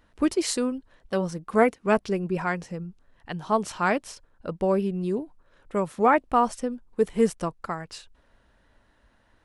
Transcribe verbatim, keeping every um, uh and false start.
Pretty soon there was a great rattling behind him, and Hans Heitz, a boy he knew, drove right past him with his dog cart.